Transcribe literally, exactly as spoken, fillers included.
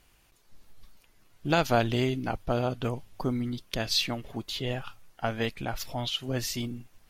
La vallée n'a pas de communication routière avec la France voisine.